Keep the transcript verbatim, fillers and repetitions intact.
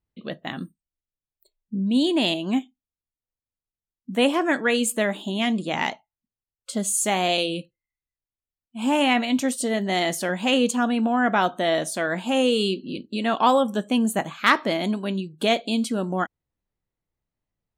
with them. Meaning they haven't raised their hand yet to say, hey, I'm interested in this, or hey, tell me more about this, or hey, you, you know, all of the things that happen when you get into a more